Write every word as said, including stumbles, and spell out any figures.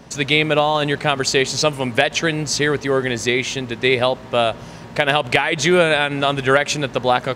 to the game at all in your conversation? Some of them veterans here with the organization. Did they help uh, kind of help guide you on, on the direction that the Blackhawks